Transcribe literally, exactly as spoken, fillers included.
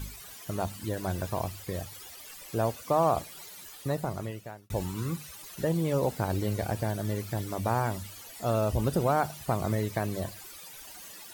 สำหรับเยอรมันและก็ออสเตรียแล้วก็ในฝั่งอเมริกันผมได้มีโอกาสเรียนกับอาจารย์อเมริกันมาบ้างเออผมรู้สึกว่าฝั่งอเมริกันเนี่ย